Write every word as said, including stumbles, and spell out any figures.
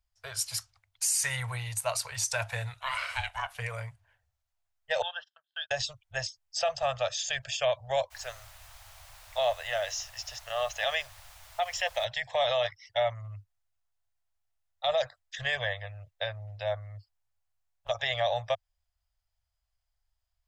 it's just seaweeds. That's what you step in. I hate that feeling. Yeah, all this, there's some, there's sometimes like super sharp rocks and oh yeah, it's it's just nasty. I mean, having said that, I do quite like um, I like canoeing and and um, like being out on boats.